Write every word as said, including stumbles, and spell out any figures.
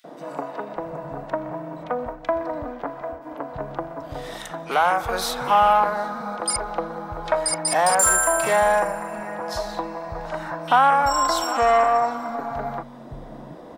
Life is hard as it gets. I was wrong.